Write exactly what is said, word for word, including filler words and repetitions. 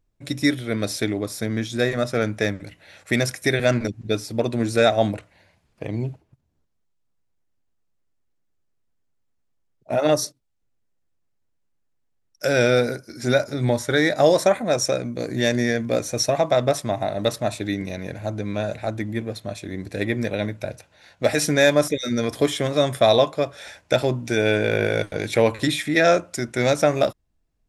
كتير مثلوا بس مش زي مثلا تامر. في ناس كتير غنت بس برضو مش زي عمرو. فاهمني؟ انا أص... أه لا، المصرية هو صراحة بس يعني بس الصراحة ب- بسمع بسمع شيرين، يعني لحد ما لحد كبير بسمع شيرين، بتعجبني الأغاني بتاعتها. بحس إن هي مثلا لما بتخش مثلا في علاقة، تاخد آه، شواكيش فيها ت- ت- مثلا لا